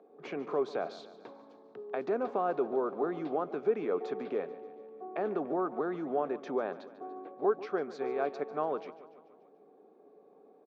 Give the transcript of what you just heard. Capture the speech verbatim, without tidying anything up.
Process. Identify the word where you want the video to begin and the word where you want it to end. Word trims A I technology.